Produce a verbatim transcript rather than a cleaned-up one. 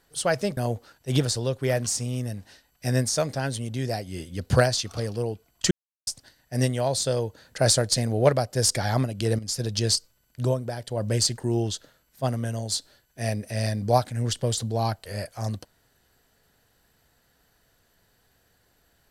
So I think, you know, they give us a look we hadn't seen. And, and then sometimes when you do that, you, you press, you play a little too fast. And then you also try to start saying, well, what about this guy? I'm going to get him, instead of just going back to our basic rules, fundamentals, and, and blocking who we're supposed to block on the